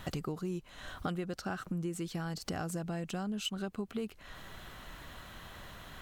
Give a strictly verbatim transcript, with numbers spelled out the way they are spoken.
Kategorie und wir betrachten die Sicherheit der Aserbaidschanischen Republik,